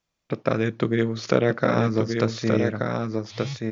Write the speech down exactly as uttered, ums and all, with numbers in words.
T'ha detto che devo stare a casa Detto che devo stare a stasera. casa stasera.